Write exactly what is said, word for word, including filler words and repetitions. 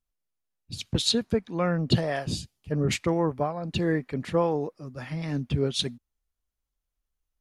Specific learned tasks can restore voluntary control of the hand to its